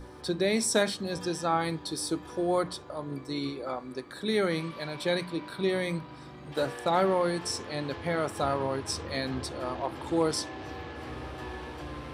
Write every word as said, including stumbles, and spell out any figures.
Today's session is designed to support um, the, um, the clearing, energetically clearing the thyroids and the parathyroids, and uh, of course